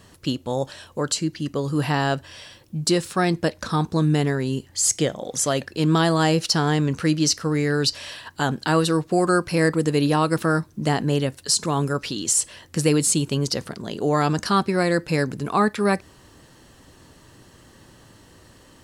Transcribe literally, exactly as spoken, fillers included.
people or two people who have different but complementary skills. Like in my lifetime and previous careers, um, I was a reporter paired with a videographer. That made a stronger piece because they would see things differently. Or I'm a copywriter paired with an art director.